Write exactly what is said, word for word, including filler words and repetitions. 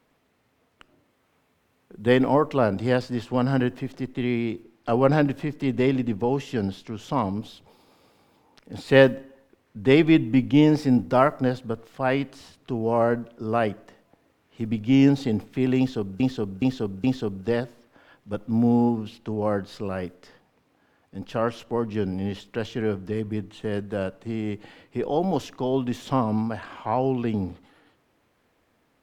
Dane Ortland, he has this one hundred fifty-three, uh, one hundred fifty daily devotions through Psalms. It said, David begins in darkness but fights toward light. He begins in feelings of things of things of things of death, but moves towards light. And Charles Spurgeon, in his Treasury of David, said that he he almost called this psalm a howling